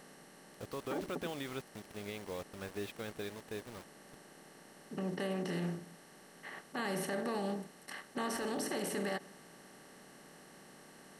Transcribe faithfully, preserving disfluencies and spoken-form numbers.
Eu tô doido pra ter um livro assim que ninguém gosta, mas desde que eu entrei não teve não. Entendi. Ah, isso é bom. Nossa, eu não sei se